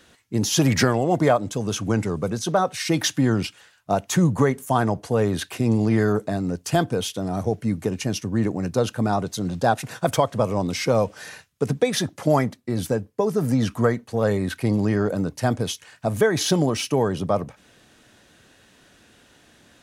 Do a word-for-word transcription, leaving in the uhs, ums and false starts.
in City Journal. It won't be out until this winter, but it's about Shakespeare's uh, two great final plays, King Lear and The Tempest, and I hope you get a chance to read it when it does come out. It's an adaptation. I've talked about it on the show. But the basic point is that both of these great plays, King Lear and The Tempest, have very similar stories about a